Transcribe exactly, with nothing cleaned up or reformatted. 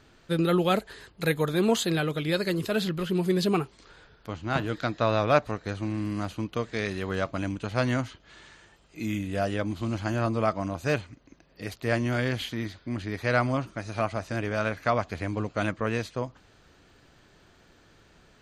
tendrá lugar, recordemos, en la localidad de Cañizares el próximo fin de semana. Pues nada, yo encantado de hablar porque es un asunto que llevo ya con él muchos años y ya llevamos unos años dándolo a conocer. Este año es como si dijéramos, gracias a la Asociación de Ribera de les Cabas que se involucra en el proyecto,